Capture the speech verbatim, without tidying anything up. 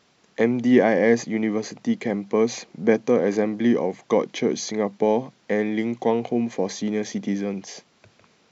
M D I S University Campus, Bethel Assembly of God Church Singapore and Ling Kwang Home for Senior Citizens